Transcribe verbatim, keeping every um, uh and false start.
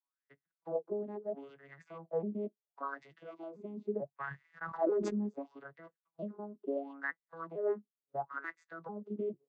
日本校内では、お話と同期で